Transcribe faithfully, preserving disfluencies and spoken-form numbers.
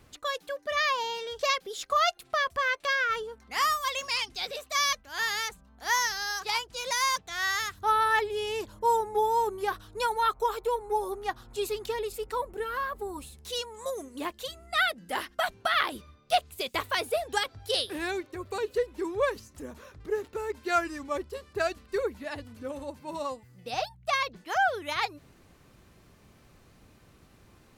Biscoito pra ele. Quer biscoito, papagaio? Não alimente as estátuas! Oh, gente louca! Ali, o múmia! Não acorda o múmia! Dizem que eles ficam bravos! Que múmia, que nada! Papai, o que você tá fazendo aqui? Eu tô fazendo extra pra pagar uma dentadura nova! Dentadura?